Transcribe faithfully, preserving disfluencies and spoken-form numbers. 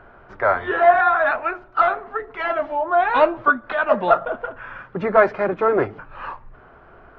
Going. Yeah, that was unforgettable, man. Unforgettable. Would you guys care to join me?